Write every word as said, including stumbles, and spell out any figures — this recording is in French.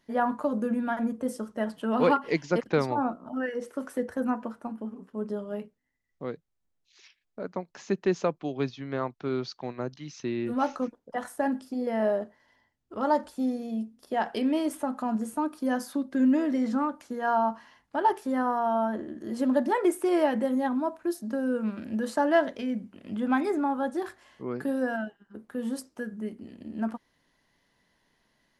il y a encore de l'humanité sur Terre, tu Ouais, vois. Et exactement. franchement, ouais, je trouve que c'est très important pour, pour dire vrai. Ouais. Euh, Donc, c'était ça pour résumer un peu ce qu'on a dit. C'est Moi, comme personne qui, euh, voilà, qui, qui a aimé cinquante-dix ans, qui a soutenu les gens, qui a, voilà, qui a, j'aimerais bien laisser euh, derrière moi plus de, de chaleur et d'humanisme, on va dire, ouais. que, euh, que juste des- n'importe